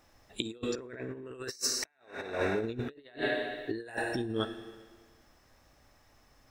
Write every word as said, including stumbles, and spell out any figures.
y otro gran número de estados de la Unión Imperial, Latino,